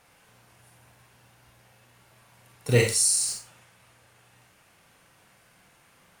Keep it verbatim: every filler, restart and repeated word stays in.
tres.